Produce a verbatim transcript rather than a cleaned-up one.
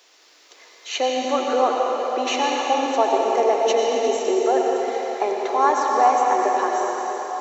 Shenvood Road, Bishan Home for the Intellectually Disabled, and Tuas West Underpass.